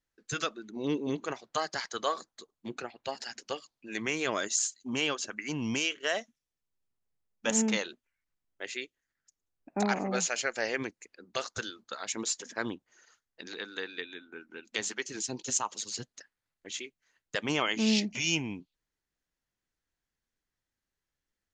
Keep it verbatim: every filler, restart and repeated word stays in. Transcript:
تقدر ممكن احطها تحت ضغط، ممكن احطها تحت ضغط ل مية وسبعين ميجا امم. باسكال. ماشي. اه عارف، اه. بس عشان افهمك الضغط ال... عشان بس تفهمي ال- ال- ال- ال- ال- جاذبية الإنسان تسعة فاصلة ستة. ماشي. ده امم. مية وعشرين